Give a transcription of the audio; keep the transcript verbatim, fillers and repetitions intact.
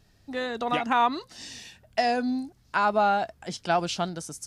gedonnert ja. haben. Ähm, aber ich glaube schon, dass es